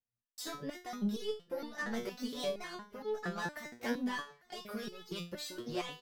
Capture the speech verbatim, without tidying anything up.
ꯁꯨꯞꯅꯇꯪꯒꯤ ꯄꯨꯡ ꯑꯃꯗꯒꯤ ꯍꯦꯟꯅ ꯄꯨꯡ ꯑꯃꯈꯛꯇꯪꯗ ꯑꯩꯈꯣꯏꯅ ꯌꯦꯛꯄꯁꯨ ꯌꯥꯏ꯫